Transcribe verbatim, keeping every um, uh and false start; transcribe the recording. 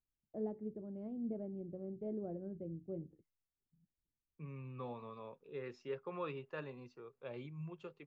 la criptomoneda independientemente del lugar donde te encuentres. No, no, no. Eh, si es como dijiste al inicio, hay muchos tipos